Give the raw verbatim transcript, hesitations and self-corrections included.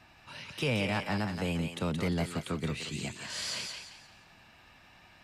che era l'avvento della fotografia.